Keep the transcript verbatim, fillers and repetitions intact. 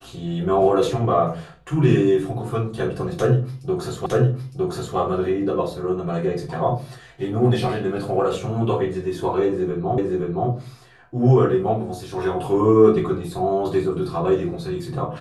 qui met en relation bah, tous les francophones qui habitent en Espagne, donc que ça soit en Espagne, donc que ça soit à Madrid, à Barcelone, à Malaga, et cetera. Et nous, on est chargé de les mettre en relation, d'organiser des soirées, des événements, des événements où euh, les membres vont s'échanger entre eux, des connaissances, des offres de travail, des conseils, et cetera.